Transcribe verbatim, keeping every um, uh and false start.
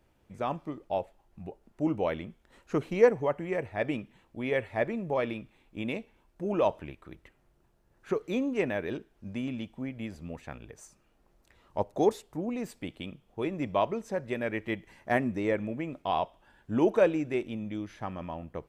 example of bo pool boiling. So, here what we are having? We are having boiling in a pool of liquid. So, in general the liquid is motionless. Of course, truly speaking, when the bubbles are generated and they are moving up, locally they induce some amount of